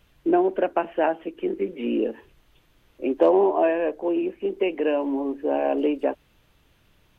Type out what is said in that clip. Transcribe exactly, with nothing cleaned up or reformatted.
não ultrapassasse quinze dias. Então, é, com isso, integramos a lei de